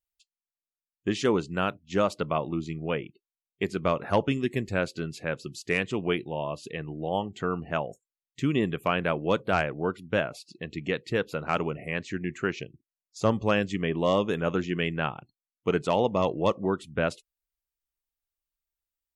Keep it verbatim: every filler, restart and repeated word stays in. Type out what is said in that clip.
This show is not just about losing weight. It's about helping the contestants have substantial weight loss and long-term health. Tune in to find out what diet works best and to get tips on how to enhance your nutrition. Some plans you may love and others you may not, but it's all about what works best.